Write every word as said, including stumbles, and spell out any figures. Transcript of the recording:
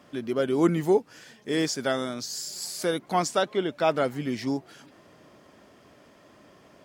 le débat de haut niveau et c'est dans ce constat que le cadre a vu le jour.